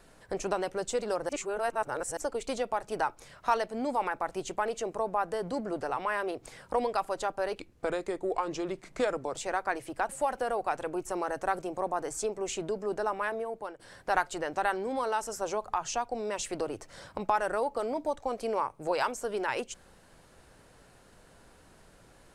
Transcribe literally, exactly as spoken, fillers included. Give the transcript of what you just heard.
În ciuda neplăcerilor de să câștige partida, Halep nu va mai participa nici în proba de dublu de la Miami. Românca făcea pereche, pereche cu Angelique Kerber și era calificat foarte rău că a trebuit să mă retrag din proba de simplu și dublu de la Miami Open. Dar accidentarea nu mă lasă să joc așa cum mi-aș fi dorit. Îmi pare rău că nu pot continua. Voiam să vin aici.